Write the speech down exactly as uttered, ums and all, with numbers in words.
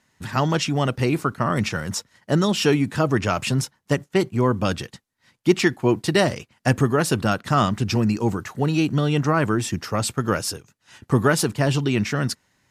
how much you want to pay for car insurance, and they'll show you coverage options that fit your budget. Get your quote today at Progressive dot com to join the over twenty-eight million drivers who trust Progressive. Progressive Casualty Insurance.